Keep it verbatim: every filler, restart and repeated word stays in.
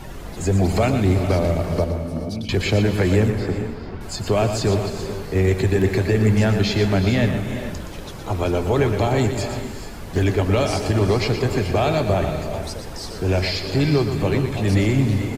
זה מובן לי שאפשר לביים סיטואציות כדי לקדם עניין ושיהיה מעניין, אבל לבוא לבית וגם אפילו לא לשתף את בעל הבית ולהשתיל לו דברים פליליים